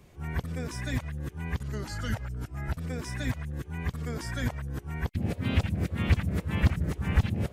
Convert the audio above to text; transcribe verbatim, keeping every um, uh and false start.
Stay, stay, stay.